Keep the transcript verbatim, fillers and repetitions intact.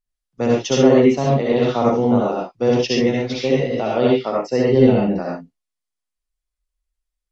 Bertsolaritzan ere jarduna da, bertso irakasle eta gai-jartzaile lanetan.